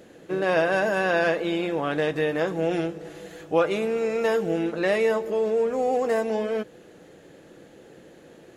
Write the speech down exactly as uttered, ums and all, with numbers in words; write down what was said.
اللائي ولدنهم وإنهم ليقولون من